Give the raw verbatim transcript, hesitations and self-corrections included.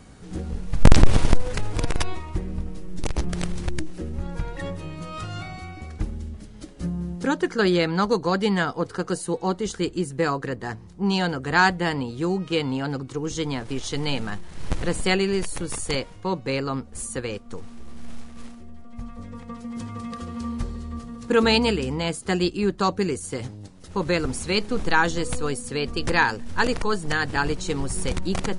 Proteklo je mnogo godina od kako su otišli iz Beograda. Ni onog rada, ni juge, ni onog druženja više nema. Raselili su se po belom svetu. Promenili, nestali i utopili se. Po belom svetu traže svoj sveti gral, ali ko zna da li će mu se ikad